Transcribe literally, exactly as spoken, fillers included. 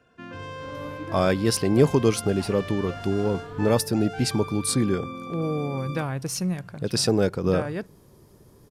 А если не художественная литература, то нравственные письма к Луцилию. О, да, это Сенека. Это Сенека, да. да я...